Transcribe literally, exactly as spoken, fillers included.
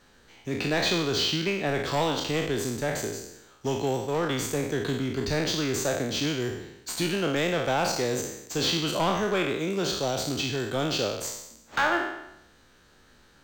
In connection with a shooting at a college campus in Texas, local authorities think there could be potentially a second shooter. Student Amanda Vasquez says she was on her way to English class when she heard gunshots. I was